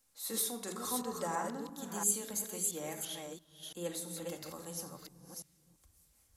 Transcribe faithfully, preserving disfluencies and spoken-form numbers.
Ce sont de grandes dames qui désirent rester vierges, et elles ont peut-être raison.